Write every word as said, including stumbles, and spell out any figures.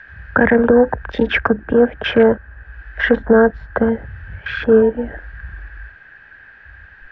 Горлок, птичка певчая, шестнадцатая серия.